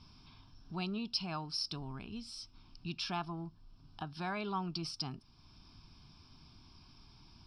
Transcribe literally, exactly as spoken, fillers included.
When you tell stories, you travel a very long distance.